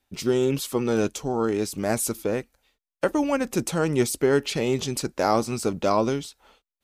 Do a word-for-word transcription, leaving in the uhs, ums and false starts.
Dreams from the notorious Mass Effect. Ever wanted to turn your spare change into thousands of dollars?